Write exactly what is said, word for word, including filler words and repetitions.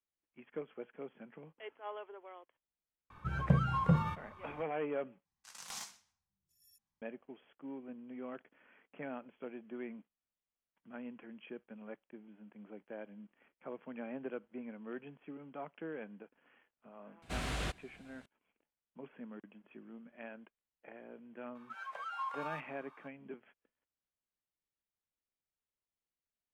East Coast, West Coast, Central? It's all over the world. Okay. All right. Yeah. Well, I um, medical school in New York, came out and started doing my internship and electives and things like that in California. I ended up being an emergency room doctor and uh, practitioner, mostly emergency room, and and um, then I had a kind of